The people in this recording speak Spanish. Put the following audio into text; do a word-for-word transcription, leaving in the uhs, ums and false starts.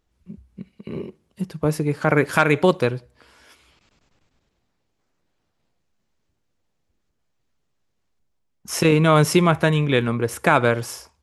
Mm, Esto parece que es Harry, Harry Potter. Sí, no, encima está en inglés el nombre. Scabbers.